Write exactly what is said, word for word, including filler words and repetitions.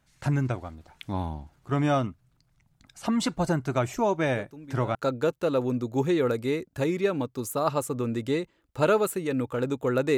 닫는다고 합니다. 어. 그러면 삼십 퍼센트가 휴업에 들어가 ಕಗ್ಗತ್ತಲ ಒಂದು ಗುಹೆಯೊಳಗೆ ಧೈರ್ಯ ಮತ್ತು ಸಾಹಸದೊಂದಿಗೆ ಭರವಸೆಯನ್ನು ಕಳೆದುಕೊಳ್ಳದೆ